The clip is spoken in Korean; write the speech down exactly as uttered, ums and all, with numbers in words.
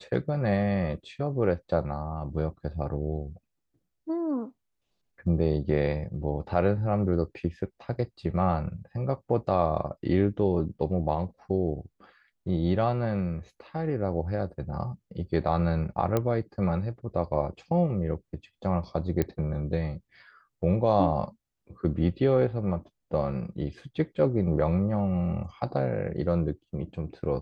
최근에 취업을 했잖아, 무역회사로. 음, 근데 이게 뭐 다른 사람들도 비슷하겠지만 생각보다 일도 너무 많고 이 일하는 스타일이라고 해야 되나? 이게 나는 아르바이트만 해보다가 처음 이렇게 직장을 가지게 됐는데 뭔가 음, 그 미디어에서만 듣던 이 수직적인 명령 하달 이런 느낌이 좀 들어.